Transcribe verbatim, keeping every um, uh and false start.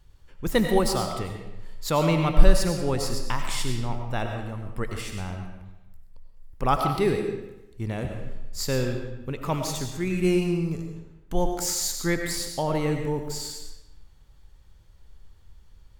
Within voice acting, so I mean my personal voice is actually not that of a young British man, but I can do it, you know? So when it comes to reading books, scripts, audiobooks,